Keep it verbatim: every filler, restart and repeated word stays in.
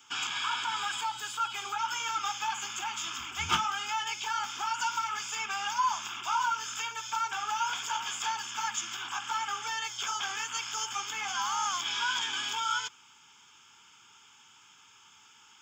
I find myself just looking well beyond my best intentions, ignoring any kind of prize I might receive at all. All this seem to find their own self-satisfaction. I find a ridicule that isn't cool for me at all.